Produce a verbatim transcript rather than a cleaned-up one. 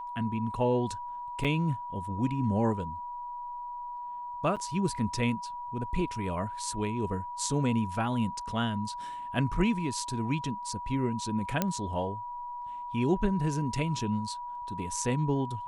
and been called King of Woody Morven. But he was content with a patriarch's sway over so many valiant clans, and previous to the regent's appearance in the council hall, he opened his intentions to the assembled